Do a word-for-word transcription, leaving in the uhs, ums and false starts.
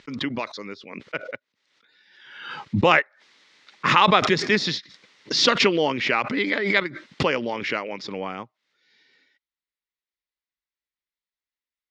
two bucks on this one. But how about this? This is such a long shot, but you got, you got to play a long shot once in a while.